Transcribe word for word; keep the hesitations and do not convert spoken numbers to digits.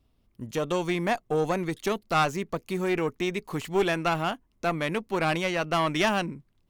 ਜਦੋਂ ਵੀ ਮੈਂ ਓਵਨ ਵਿੱਚੋਂ ਤਾਜ਼ੀ ਪੱਕੀ ਹੋਈ ਰੋਟੀ ਦੀ ਖੁਸ਼ਬੂ ਲੈਂਦਾ ਹਾਂ ਤਾਂ ਮੈਨੂੰ ਪੁਰਾਣੀਆਂ ਯਾਦਾਂ ਆਉਂਦੀਆਂ ਹਨ।